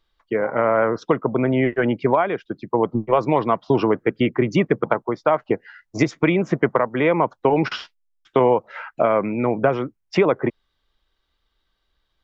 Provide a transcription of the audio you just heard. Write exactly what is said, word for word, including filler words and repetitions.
сколько бы на нее ни кивали, что типа вот невозможно обслуживать такие кредиты по такой ставке. Здесь, в принципе, проблема в том, что ну, даже тело кредита